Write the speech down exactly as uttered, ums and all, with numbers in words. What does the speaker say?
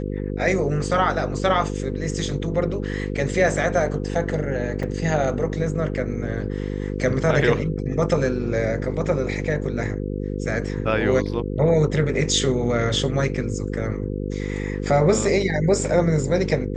ايوه، ومصارعه، لا مصارعه في بلاي ستيشن اتنين برضو كان فيها ساعتها، كنت فاكر آه، كان فيها بروك ليزنر، كان آه، كان بتاع ده، كان ايوه، ايه، كان بطل ال... كان بطل الحكايه كلها ساعتها، ايوه بالظبط. وهو وتريبل اتش وشون مايكلز والكلام ده. فبص اه. ايه يعني، بص انا بالنسبه لي كانت